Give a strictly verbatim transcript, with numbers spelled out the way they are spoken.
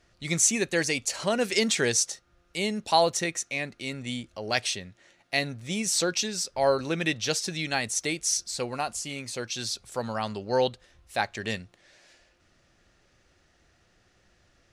you can see that there's a ton of interest in politics and in the election. And these searches are limited just to the United States, so we're not seeing searches from around the world factored in.